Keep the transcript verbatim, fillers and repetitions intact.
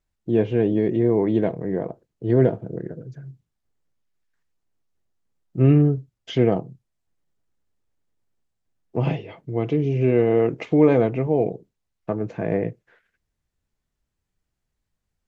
也是也也有一两个月了，也有两三个月了，将近。嗯，是的。哎呀，我这是出来了之后，他们才